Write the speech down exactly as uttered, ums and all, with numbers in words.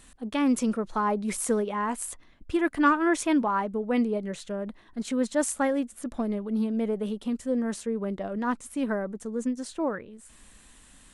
Again, Tink replied, "You silly ass." Peter could not understand why, but Wendy understood, and she was just slightly disappointed when he admitted that he came to the nursery window not to see her, but to listen to stories.